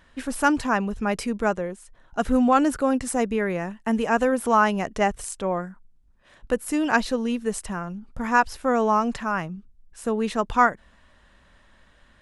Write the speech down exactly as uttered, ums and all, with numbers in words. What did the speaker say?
For some time with my two brothers, of whom one is going to Siberia, and the other is lying at death's door. But soon I shall leave this town, perhaps for a long time, so we shall part.